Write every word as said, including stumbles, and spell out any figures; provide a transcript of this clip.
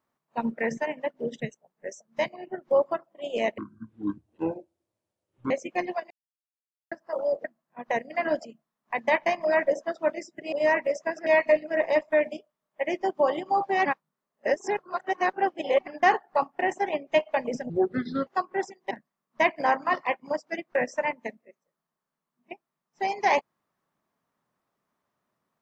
compressor in the two-stage compressor. Then we will go for free air. Basically, when we discuss the terminology, at that time we are discussed what is free air, discuss air delivery F A D, that is the volume of air. Is it under compressor intake condition? What is the compressor intake? That normal atmospheric pressure and temperature. Okay. So in the